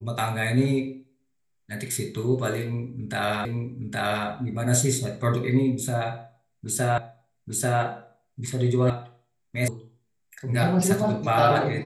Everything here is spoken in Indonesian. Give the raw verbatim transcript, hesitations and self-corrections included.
rumah tangga ini nanti ke situ paling entah entah gimana sih produk ini bisa bisa bisa bisa dijual mes nggak satu tempat gitu.